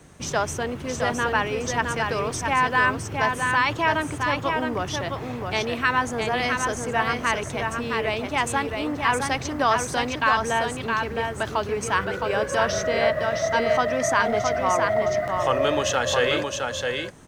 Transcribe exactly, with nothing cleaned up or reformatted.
داستانی توی ذهنم برای این شخصیت درست کردم و سعی کردم که طبق اون باشه، یعنی هم از نظر احساسی و هم حرکتی و اینکه اصلا این عروسک چه داستانی قبل از اینکه بخواد روی صحنه بیاد داشته و میخواد روی صحنه چیکار کنه. خانم مشعشعی